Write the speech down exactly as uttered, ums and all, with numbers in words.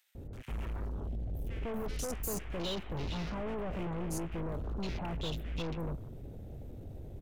For your first installation, I highly recommend using a prepackaged version of